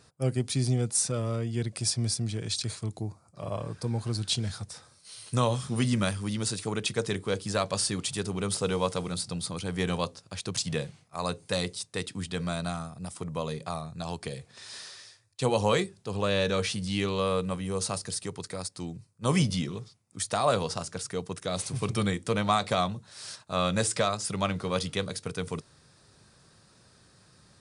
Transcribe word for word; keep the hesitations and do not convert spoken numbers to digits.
velký příznivec uh, Jirky si myslím, že ještě chvilku uh, to mohl rozhodčí nechat. No, uvidíme. Uvidíme se teďka bude čekat Jirku, jaký zápasy, určitě to budeme sledovat a budeme se tomu samozřejmě věnovat, až to přijde. Ale teď, teď už jdeme na, na fotbaly a na hokej. Čau, ahoj, tohle je další díl nového sázkařského podcastu. Nový díl, už stálého sázkařského podcastu Fortuny, to nemá kam. Dneska s Romanem Kovaříkem, expertem Fortuny.